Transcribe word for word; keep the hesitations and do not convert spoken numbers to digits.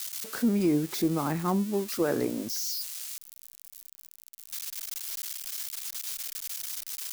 welcome you to my humble dwellings.